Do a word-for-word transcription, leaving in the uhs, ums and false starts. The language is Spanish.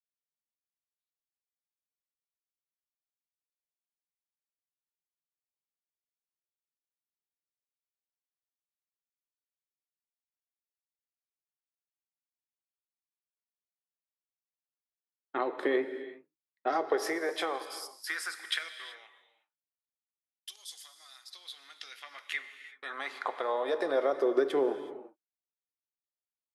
Ah, ok. Ah, pues sí, de hecho, sí has escuchado, pero tuvo su fama, tuvo su momento de fama aquí en México, pero ya tiene rato. De hecho,